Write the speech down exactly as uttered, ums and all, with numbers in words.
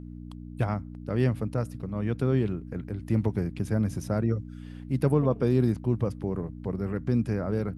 Ya, está bien, fantástico, ¿no? Yo te doy el, el- el tiempo que, que sea necesario y te vuelvo a pedir disculpas por, por de repente haber